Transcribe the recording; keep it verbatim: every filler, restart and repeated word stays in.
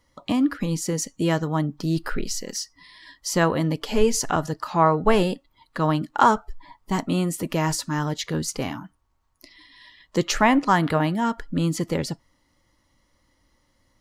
increases, the other one decreases. So in the case of the car weight going up, that means the gas mileage goes down. The trend line going up means that there's a